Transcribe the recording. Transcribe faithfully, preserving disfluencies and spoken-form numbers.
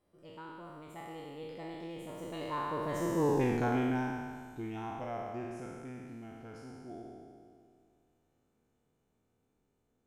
एक आपको हमेशा के लिए रिलेट करने के लिए सबसे पहले आपको फेसबुक को ओपन कर लेना है। तो यहाँ पर आप देख सकते हैं कि मैं फेसबुक को